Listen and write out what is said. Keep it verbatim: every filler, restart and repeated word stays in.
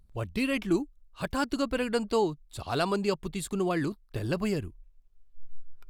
వడ్డీ రేట్లు హఠాత్తుగా పెరగడంతో చాలా మంది అప్పు తీసుకున్నవాళ్ళు తెల్లబోయారు.